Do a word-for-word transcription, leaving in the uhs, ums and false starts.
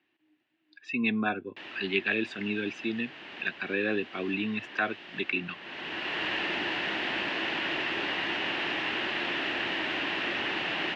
Sin embargo, al llegar el sonido al cine, la carrera de Pauline Stark declinó.